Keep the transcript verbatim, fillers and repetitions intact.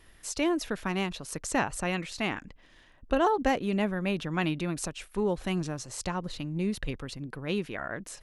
Stands for financial success, I understand. But I'll bet you never made your money doing such fool things as establishing newspapers in graveyards.